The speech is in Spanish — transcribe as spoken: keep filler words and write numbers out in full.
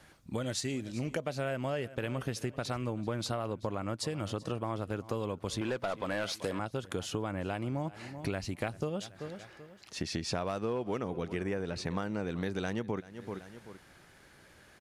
Bueno, sí, nunca pasará de moda y esperemos que estéis pasando un buen sábado por la noche. Nosotros vamos a hacer todo lo posible para poneros temazos que os suban el ánimo, clasicazos. Sí, sí, sábado, bueno, cualquier día de la semana, del mes, del año, por...